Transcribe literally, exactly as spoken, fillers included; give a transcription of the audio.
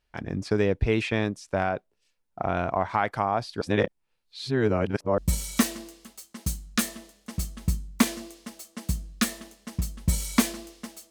And, and so they have patients that uh, are high cost.